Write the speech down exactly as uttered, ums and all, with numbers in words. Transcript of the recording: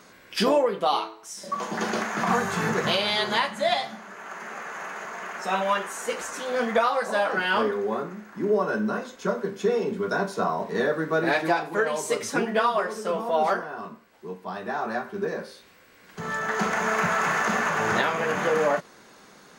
jewelry box. And that's it. So I won sixteen hundred dollars that round. Player one, you won a nice chunk of change with that, Sal. Everybody's I've got thirty-six hundred dollars so far. Round. We'll find out after this. Now I'm going to go to our